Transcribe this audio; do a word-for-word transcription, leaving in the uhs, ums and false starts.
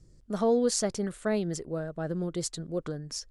The whole was set in a frame, as it were, by the more distant woodlands.